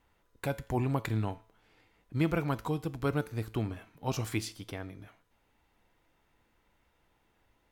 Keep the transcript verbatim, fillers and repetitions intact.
Κάτι πολύ μακρινό. Μια πραγματικότητα που πρέπει να τη δεχτούμε, όσο αφύσικη και αν είναι.